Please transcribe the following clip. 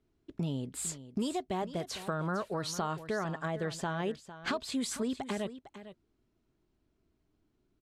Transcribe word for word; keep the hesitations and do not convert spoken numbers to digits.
Needs. Need a bed that's firmer or softer on either side? Helps you sleep at a